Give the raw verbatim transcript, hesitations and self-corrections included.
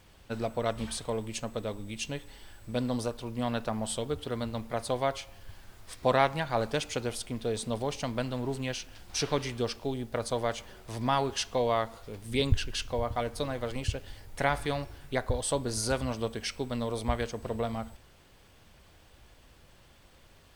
dla poradni psychologiczno-pedagogicznych będą zatrudnione tam osoby, które będą pracować w poradniach, ale też przede wszystkim to jest nowością, będą również przychodzić do szkół i pracować w małych szkołach, w większych szkołach, ale co najważniejsze, trafią jako osoby z zewnątrz do tych szkół, będą rozmawiać o problemach